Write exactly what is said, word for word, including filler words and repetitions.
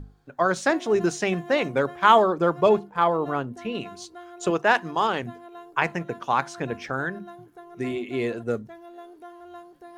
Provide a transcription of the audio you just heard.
are essentially the same thing. They're power. They're both power run teams. So with that in mind, I think the clock's going to churn. The the